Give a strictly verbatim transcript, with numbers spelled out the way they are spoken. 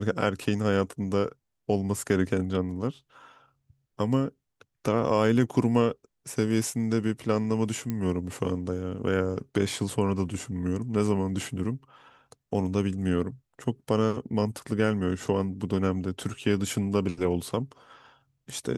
erkeğin hayatında olması gereken canlılar. Ama daha aile kurma seviyesinde bir planlama düşünmüyorum şu anda ya. Veya beş yıl sonra da düşünmüyorum. Ne zaman düşünürüm onu da bilmiyorum. Çok bana mantıklı gelmiyor şu an bu dönemde Türkiye dışında bile olsam işte